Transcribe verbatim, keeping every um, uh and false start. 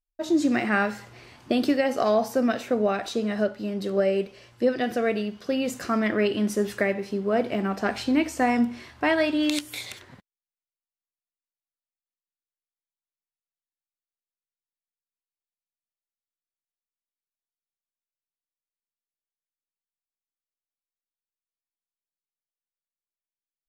questions you might have. Thank you guys all so much for watching. I hope you enjoyed. If you haven't done so already, please comment, rate, and subscribe if you would, and I'll talk to you next time. Bye, ladies.